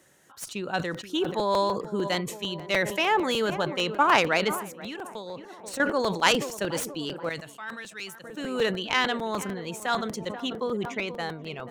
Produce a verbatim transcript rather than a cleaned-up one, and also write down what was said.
to other people who then feed their family with what they buy, right? It's this beautiful circle of life, so to speak, where the farmers raise the food and the animals, and then they sell them to the people who trade them, you know,